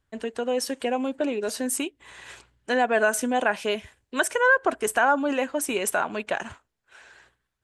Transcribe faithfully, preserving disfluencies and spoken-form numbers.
y todo eso, y que era muy peligroso en sí, la verdad sí me rajé. Más que nada porque estaba muy lejos y estaba muy caro.